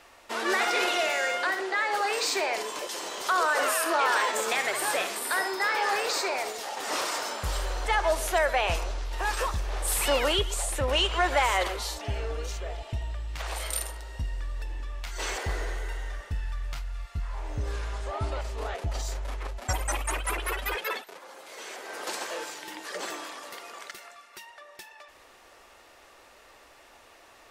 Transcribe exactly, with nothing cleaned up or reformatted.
Legendary Annihilation. Onslaught. Nemesis. Annihilation. Double serving. Sweet, sweet revenge.